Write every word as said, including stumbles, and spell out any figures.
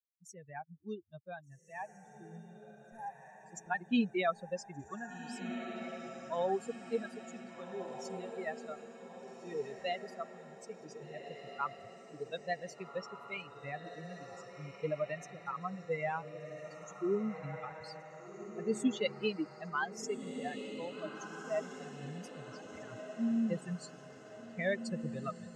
ser verden ud, når børnene er færdige med skolen. Så strategien, det er jo så, hvad skal vi undervise i? Og så det, man så typisk går ned og siger, det er så, øh, hvad er det så for nogle ting, vi skal have på programmet? Hvad, hvad, hvad, skal, hvad skal faget være, vi underviser i? Eller hvordan skal rammerne være? Hvordan skal skolen indrettes? Og det synes jeg egentlig er meget sekundært i forhold til, hvad er det for nogle mennesker, der skal være. Mm. Jeg synes, character development